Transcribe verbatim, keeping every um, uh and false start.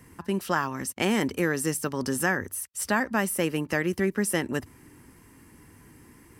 topping flowers, and irresistible desserts. Start by saving thirty-three percent with